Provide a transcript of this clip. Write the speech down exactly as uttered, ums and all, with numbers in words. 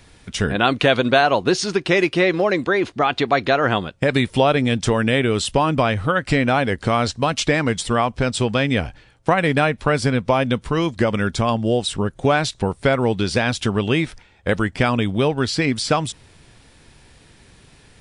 Sure. And I'm Kevin Battle. This is the K D K Morning Brief, brought to you by Gutter Helmet. Heavy flooding and tornadoes spawned by Hurricane Ida caused much damage throughout Pennsylvania. Friday night, President Biden approved Governor Tom Wolf's request for federal disaster relief. Every county will receive some